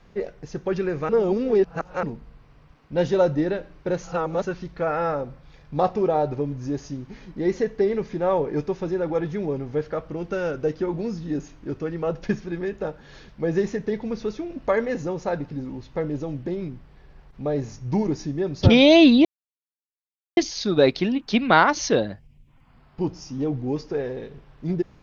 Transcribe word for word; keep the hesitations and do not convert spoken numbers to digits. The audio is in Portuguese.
você pode levar um etano na geladeira para essa massa ficar maturada, vamos dizer assim. E aí você tem no final, eu tô fazendo agora de um ano, vai ficar pronta daqui a alguns dias. Eu tô animado para experimentar. Mas aí você tem como se fosse um parmesão, sabe? Aqueles, os parmesão bem mais duro assim mesmo, sabe? Que isso, velho, que, que massa! Putz, e o gosto é